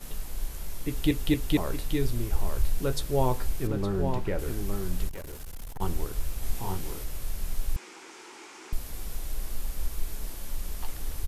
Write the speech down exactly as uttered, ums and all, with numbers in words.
It, give, give, give, it gives me heart. Let's walk and Let's learn walk together. And learn together. Onward, onward.